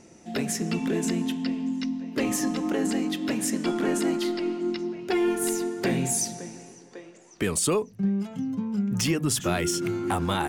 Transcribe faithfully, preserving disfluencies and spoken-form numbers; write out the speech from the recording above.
Pense no presente, pense no presente, pense no presente. Pense, pense. Pensou? Dia dos Pais. Amar.